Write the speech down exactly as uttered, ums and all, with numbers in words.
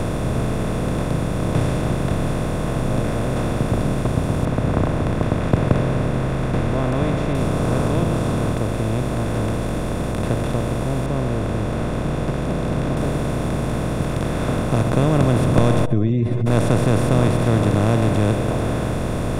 A Câmara Municipal de Piuí, nessa sessão extraordinária, dia